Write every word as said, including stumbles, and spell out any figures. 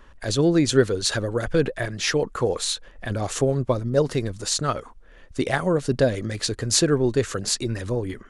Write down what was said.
As all these rivers have a rapid and short course and are formed by the melting of the snow, the hour of the day makes a considerable difference in their volume.